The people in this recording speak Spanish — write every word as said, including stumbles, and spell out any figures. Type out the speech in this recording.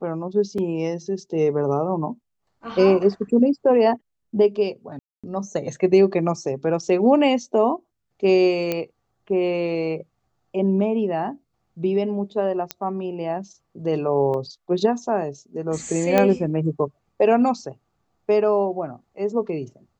pero no sé si es este, verdad o no. Eh, Ajá. escuché una historia de que, bueno, no sé, es que te digo que no sé, pero según esto, que, que en Mérida viven muchas de las familias de los, pues ya sabes, de los criminales de Sí. México, pero no sé, pero bueno, es lo que dicen.